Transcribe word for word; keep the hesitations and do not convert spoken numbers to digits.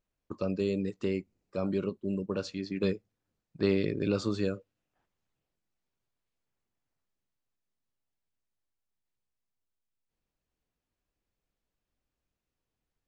importante en este cambio rotundo, por así decir, de, de, de la sociedad.